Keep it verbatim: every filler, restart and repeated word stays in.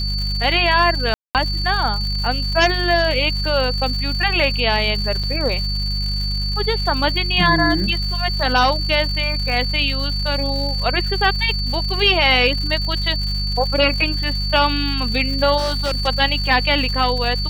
अरे यार, आज ना अंकल एक कंप्यूटर लेके आए हैं घर पे। मुझे समझ ही नहीं आ रहा हम्म। कि इसको मैं चलाऊं कैसे, कैसे यूज करूं। और इसके साथ में एक बुक भी है, इसमें कुछ ऑपरेटिंग सिस्टम, विंडोज और पता नहीं क्या क्या लिखा हुआ है। तो